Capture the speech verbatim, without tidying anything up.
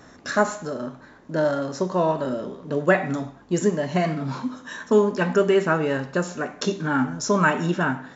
cast the the so call the the web you know using the hand you know so younger days ah we are just like kid lah so naive ah